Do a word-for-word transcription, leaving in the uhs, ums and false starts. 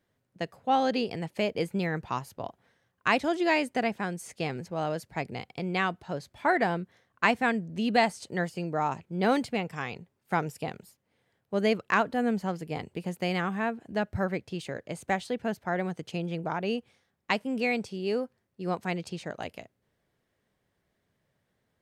the quality and the fit is near impossible. I told you guys that I found Skims while I was pregnant, and now postpartum, I found the best nursing bra known to mankind from Skims. Well, they've outdone themselves again because they now have the perfect t-shirt, especially postpartum with a changing body. I can guarantee you, you won't find a t-shirt like it.